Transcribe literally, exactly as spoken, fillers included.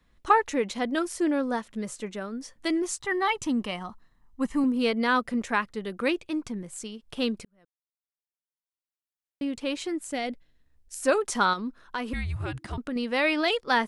Partridge had no sooner left Mister Jones than Mister Nightingale, with whom he had now contracted a great intimacy, came to him. Salutation said, "So, Tom, I hear you had company very late last